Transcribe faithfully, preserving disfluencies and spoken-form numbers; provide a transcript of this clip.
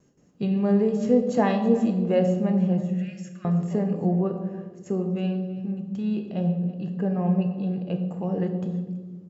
In Malaysia, Chinese investment has raised concern over sovereignty and economic inequality.